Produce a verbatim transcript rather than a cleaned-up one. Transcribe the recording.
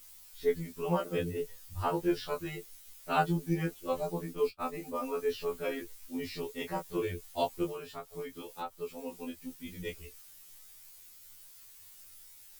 সেটির প্রমাণ মেলে ভারতের সাথে তাজউদ্দিনের তথাকথিত স্বাধীন বাংলাদেশ সরকারের উনিশশো একাত্তরের অক্টোবরে স্বাক্ষরিত আত্মসমর্পণের চুক্তিটি দেখে।